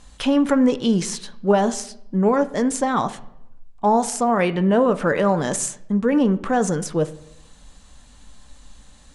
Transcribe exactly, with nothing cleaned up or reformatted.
came from the east, west, north, and south, all sorry to know of her illness and bringing presents with